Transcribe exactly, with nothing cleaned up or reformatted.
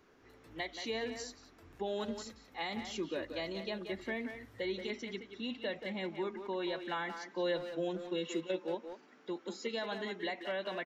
नटशेल्स, bones and sugar, यानी कि हम डिफरेंट तरीके से जब हीट करते हैं वुड को या प्लांट्स को या बोन्स को या शुगर को, तो उससे क्या बनता है, जो ब्लैक कलर का